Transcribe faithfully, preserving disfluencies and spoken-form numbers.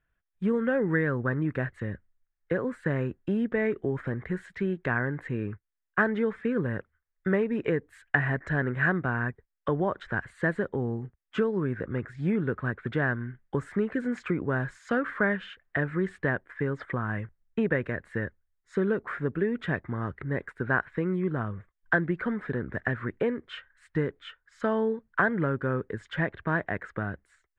You'll know real when you get it. It'll say eBay Authenticity Guarantee. And you'll feel it. Maybe it's a head-turning handbag, a watch that says it all, jewelry that makes you look like the gem, or sneakers and streetwear so fresh every step feels fly. eBay gets it. So look for the blue check mark next to that thing you love, and be confident that every inch, stitch, sole, and logo is checked by experts.